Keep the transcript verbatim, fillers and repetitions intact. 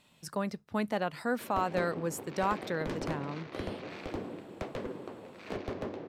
was going to point that out. Her father was the doctor of the town.